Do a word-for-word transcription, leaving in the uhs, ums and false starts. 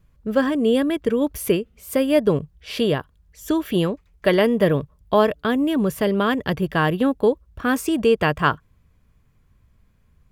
वह नियमित रूप से सय्यदों, शिया, सूफियों, कलंदरों और अन्य मुसलमान अधिकारियों को फांसी देता था।